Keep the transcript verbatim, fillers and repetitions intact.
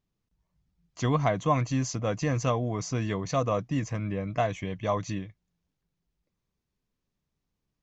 酒海撞击时的建设物是有效的地层年代学标记。